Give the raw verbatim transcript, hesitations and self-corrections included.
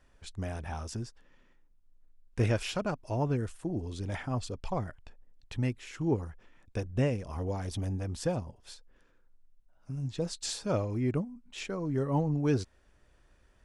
madhouses, they have shut up all their fools in a house apart, to make sure that they are wise men themselves. And just so you don't show your own wisdom.